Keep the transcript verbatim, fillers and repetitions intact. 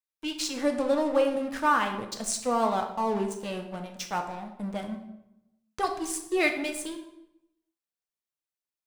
speak, she heard the little wailing cry which Estralla always gave when in trouble, and then, "Don't be scared, Missy."